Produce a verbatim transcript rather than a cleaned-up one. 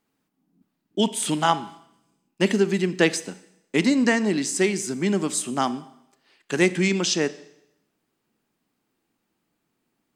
от Сунам. Нека да видим текста. Един ден Елисей замина в Сунам, където имаше